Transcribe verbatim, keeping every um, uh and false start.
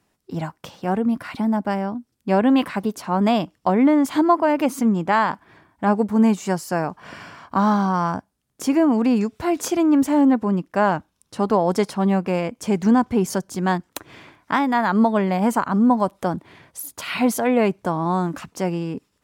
이렇게 여름이 가려나 봐요. 여름이 가기 전에 얼른 사 먹어야겠습니다. 라고 보내주셨어요. 아, 지금 우리 육팔칠이 님 사연을 보니까 저도 어제 저녁에 제 눈앞에 있었지만 아, 난 안 먹을래 해서 안 먹었던 잘 썰려있던 갑자기